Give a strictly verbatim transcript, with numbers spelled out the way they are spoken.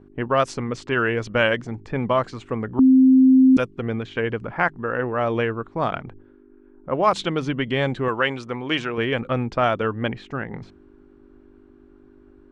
He brought some mysterious bags and tin boxes from the gr- set them in the shade of the hackberry where I lay reclined. I watched him as he began to arrange them leisurely and untie their many strings.